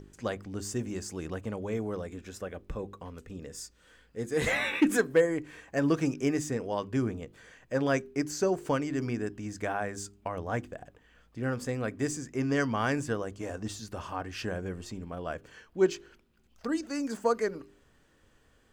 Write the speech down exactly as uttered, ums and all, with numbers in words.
like lasciviously, like in a way where like it's just like a poke on the penis. It's it's a very and looking innocent while doing it, and like it's so funny to me that these guys are like that. Do you know what I'm saying? Like this is in their minds. They're like, yeah, this is the hottest shit I've ever seen in my life. Which three things fucking